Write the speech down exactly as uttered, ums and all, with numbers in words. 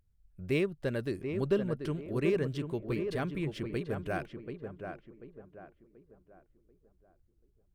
தேவ் தனது முதல் மற்றும் ஒரே ரஞ்சி கோப்பை சாம்பியன்ஷிப்பை வென்றார்.